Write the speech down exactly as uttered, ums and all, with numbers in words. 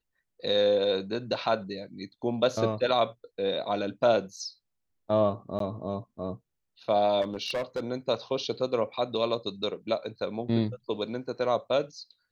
آه، ضد حد، يعني تكون بس اه بتلعب آه، على البادز. اه اه اه اه. فمش شرط ان انت تخش تضرب حد ولا تتضرب، لا انت ممكن امم. تطلب ان انت تلعب بادز